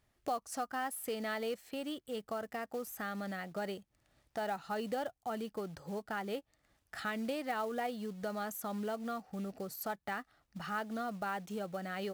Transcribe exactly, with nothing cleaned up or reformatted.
पक्षका सेनाले फेरि एकअर्काको सामना गरे तर हैदर अलीको धोखाले खान्डे रावलाई युद्धमा संलग्न हुनुको सट्टा भाग्न बाध्य बनायो।